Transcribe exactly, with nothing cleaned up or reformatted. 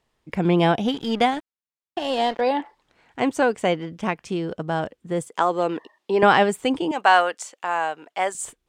coming out. Hey, Ida. Hey, Andrea. I'm so excited to talk to you about this album. You know, I was thinking about um, as